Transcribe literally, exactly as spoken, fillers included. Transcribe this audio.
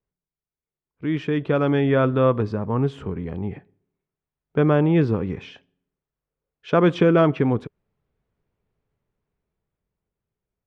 ریشه کلمه یلدا به زبان سوریانیه. به معنی زایش. شب چهل هم که مت...